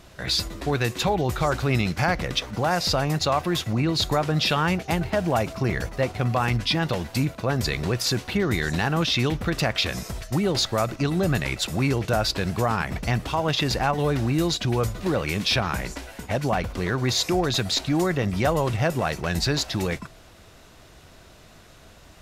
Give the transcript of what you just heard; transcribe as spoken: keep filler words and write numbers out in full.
For the total car cleaning package, Glass Science offers Wheel Scrub and Shine and Headlight Clear that combine gentle, deep cleansing with superior nano-shield protection. Wheel Scrub eliminates wheel dust and grime and polishes alloy wheels to a brilliant shine. Headlight Clear restores obscured and yellowed headlight lenses to a